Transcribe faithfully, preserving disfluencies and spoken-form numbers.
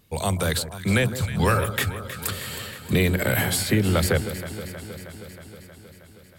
anteeksi, network, niin sillä se